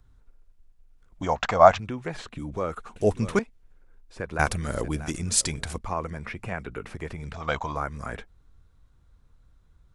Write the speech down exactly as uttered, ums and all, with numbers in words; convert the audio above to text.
"We ought to go out and do rescue work, oughtn't we?" said Latimer, with the instinct of a parliamentary candidate for getting into the local limelight.